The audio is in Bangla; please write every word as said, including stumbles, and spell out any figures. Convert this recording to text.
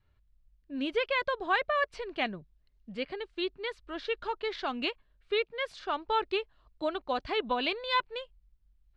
নিজেকে এত ভয় পাওয়াচ্ছেন কেন, যেখানে ফিটনেস প্রশিক্ষকের সঙ্গে ফিটনেস সম্পর্কে কোনও কথাই বলেননি আপনি?